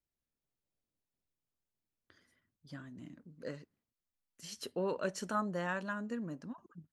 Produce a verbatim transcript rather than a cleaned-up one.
Yani, eee, hiç o açıdan değerlendirmedim ama